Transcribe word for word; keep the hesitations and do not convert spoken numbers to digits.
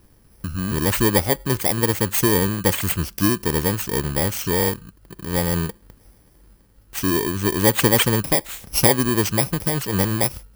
Mhm. Ja, lass dir überhaupt nichts anderes erzählen, dass das nicht geht oder sonst irgendwas, ja, sondern setz dir was in den Kopf, schau, wie du das machen kannst und dann mach.